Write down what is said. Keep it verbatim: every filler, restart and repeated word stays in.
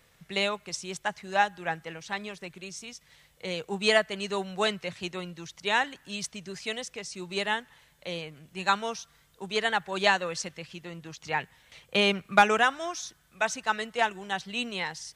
empleo que si esta ciudad durante los años de crisis eh, hubiera tenido un buen tejido industrial e instituciones que se hubieran, eh, digamos, hubieran apoyado ese tejido industrial. Eh, valoramos básicamente algunas líneas